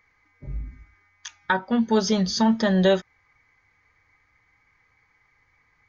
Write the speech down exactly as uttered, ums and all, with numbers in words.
A composé une centaine d'œuvres.